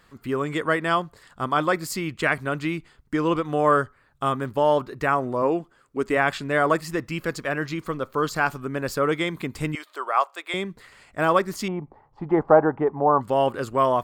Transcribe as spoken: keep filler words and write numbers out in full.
feeling it right now. Um, I'd like to see Jack Nunge be a little bit more um, involved down low with the action there. I'd like to see that defensive energy from the first half of the Minnesota game continue throughout the game. And I'd like to see C J Frederick get more involved as well